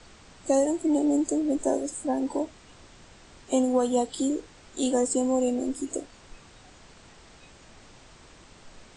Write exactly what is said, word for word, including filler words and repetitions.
Quedaron finalmente enfrentados Franco en Guayaquil y García Moreno en Quito.